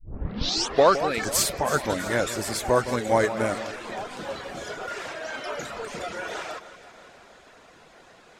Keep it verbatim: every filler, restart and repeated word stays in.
Sparkling. It's sparkling, yes. This is sparkling white mint.